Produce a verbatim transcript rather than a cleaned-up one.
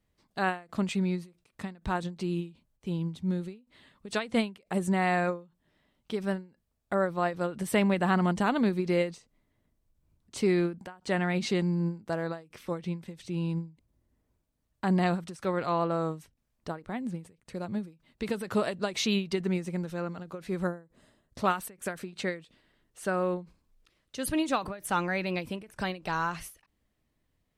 uh, country music kind of pageanty themed movie, which I think has now given a revival the same way the Hannah Montana movie did to that generation that are like fourteen, fifteen and now have discovered all of Dolly Parton's music through that movie, because it could, like, she did the music in the film and a good few of her classics are featured. So just when you talk about songwriting, I think it's kind of gas.